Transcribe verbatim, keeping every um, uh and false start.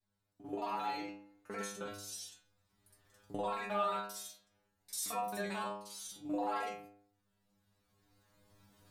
Why Christmas? Why not something else? Why